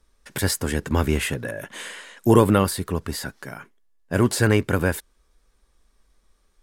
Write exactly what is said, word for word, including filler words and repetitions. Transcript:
přestože tmavě šedé. Urovnal si klopisáka. Ruce nejprve v